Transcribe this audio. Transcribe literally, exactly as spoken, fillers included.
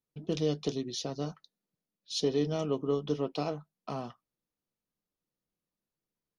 En una pelea televisada, Serena logró derrotar a